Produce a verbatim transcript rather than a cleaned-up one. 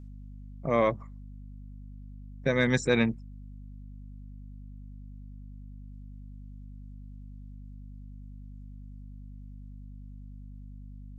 اه تمام، اسأل انت.